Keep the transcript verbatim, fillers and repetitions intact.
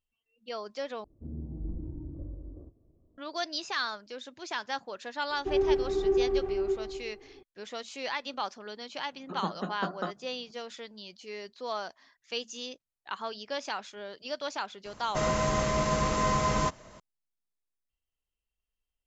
有这种。如果你想就是不想在火车上浪费太多时间，就比如说去，比如说去爱丁堡，从伦敦去爱丁堡的话，我的建议就是你去坐飞机，然后一个小时，一个多小时就到了。